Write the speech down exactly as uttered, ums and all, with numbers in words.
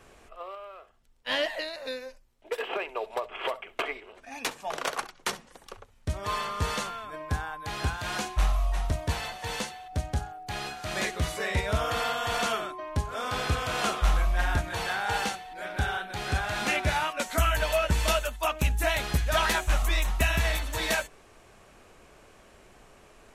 Uh, this ain't no motherfucking Peter. Ain't phone. Uh, nah, nah, nah. Make them say, uh, uh, nah, nah, nah, nah, nah, nah. Nigga, I'm the colonel of the motherfucking tank. Y'all have the big things, we have.